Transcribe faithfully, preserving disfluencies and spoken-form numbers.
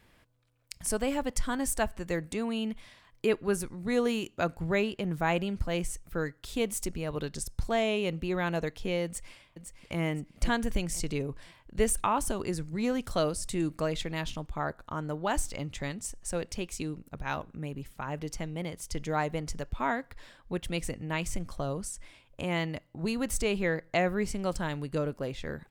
So they have a ton of stuff that they're doing. It was really a great inviting place for kids to be able to just play and be around other kids, and tons of things to do. This also is really close to Glacier National Park on the west entrance, so it takes you about maybe five to ten minutes to drive into the park, which makes it nice and close. And we would stay here every single time we go to Glacier.